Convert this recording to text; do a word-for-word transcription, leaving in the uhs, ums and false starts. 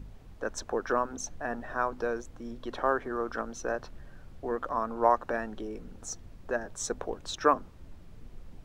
that support drums, and how does the Guitar Hero drum set work on Rock Band games that supports drum.